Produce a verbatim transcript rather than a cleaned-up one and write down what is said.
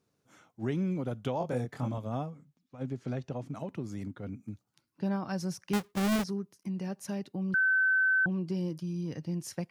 Ring- oder Doorbell-Kamera, weil wir vielleicht darauf ein Auto sehen könnten. Genau, also es geht nur so in der Zeit um, um die, die, den Zweck